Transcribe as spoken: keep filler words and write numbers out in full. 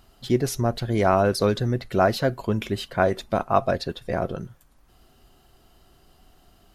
Jedes Material sollte mit gleicher Gründlichkeit bearbeitet werden.